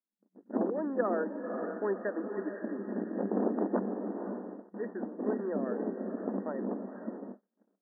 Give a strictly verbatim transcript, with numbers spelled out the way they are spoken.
Now one yard, twenty-seven cubic feet. This is one yard times